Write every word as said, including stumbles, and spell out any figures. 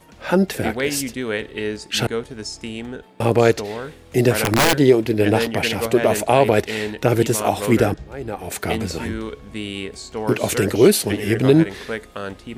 Handwerk ist. Arbeit in der Familie und in der Nachbarschaft und auf Arbeit, da wird es auch wieder meine Aufgabe sein. Und auf den größeren Ebenen